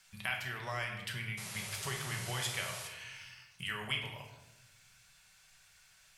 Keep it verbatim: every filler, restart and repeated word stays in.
After your line between before you can be Boy Scout, you're a Weebelo.